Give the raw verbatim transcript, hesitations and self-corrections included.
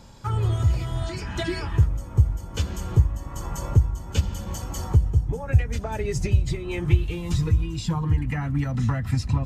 Morning, everybody. It's D J M V, Angela Yee, Charlamagne the God. We are the Breakfast Club.